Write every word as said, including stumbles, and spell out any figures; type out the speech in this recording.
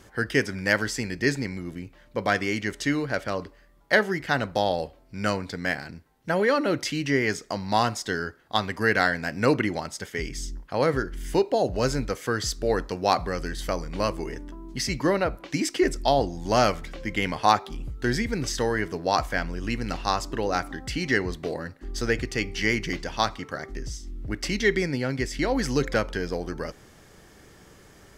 Her kids have never seen a Disney movie, but by the age of two have held every kind of ball known to man. Now we all know T J is a monster on the gridiron that nobody wants to face. However, football wasn't the first sport the Watt brothers fell in love with. You see, growing up, these kids all loved the game of hockey. There's even the story of the Watt family leaving the hospital after T J was born so they could take J J to hockey practice. With T J being the youngest, he always looked up to his older brother.